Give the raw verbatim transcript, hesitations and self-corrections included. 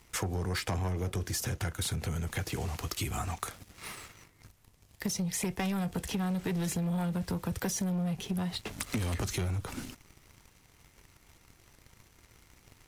Fogorvosta hallgató, tisztelettel köszöntöm Önöket, jó napot kívánok! Köszönjük szépen, jó napot kívánok, üdvözlöm a hallgatókat, köszönöm a meghívást! Jó napot kívánok!